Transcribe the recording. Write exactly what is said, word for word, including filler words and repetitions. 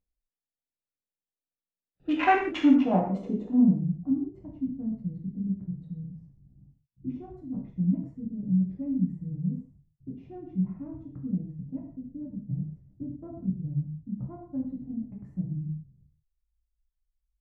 We hope that you enjoy this tutorial on retouching photos with the Ricoh tools. Be sure to watch the next video in the training series, which shows you how to create a depth of field effect with bubbly blur in Quad Photo Paint X seven.